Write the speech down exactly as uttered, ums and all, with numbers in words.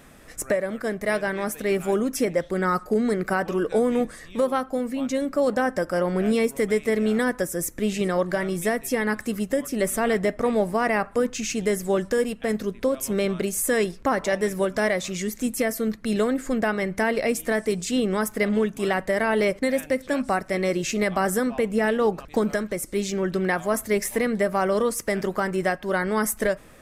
Sperăm că întreaga noastră evoluție de până acum în cadrul O N U vă va convinge încă o dată că România este determinată să sprijine organizația în activitățile sale de promovare a păcii și dezvoltării pentru toți membrii săi. Pacea, dezvoltarea și justiția sunt piloni fundamentali ai strategiei noastre multilaterale. Ne respectăm partenerii și ne bazăm pe dialog. Contăm pe sprijinul dumneavoastră extrem de valoros pentru candidatura noastră.